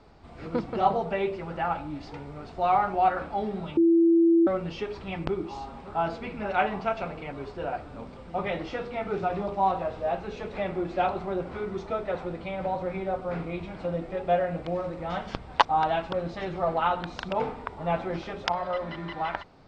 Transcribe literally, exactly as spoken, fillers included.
It was double baked and without yeast. I mean, it was flour and water only. In the ship's caboose. Uh, speaking of, I didn't touch on the caboose, did I? Nope. Okay, the ship's caboose. I do apologize for that. That's the ship's caboose. That was where the food was cooked. That's where the cannonballs were heated up for engagement, so they fit better in the bore of the gun. Uh, that's where the sailors were allowed to smoke, and that's where the ship's armor would be black.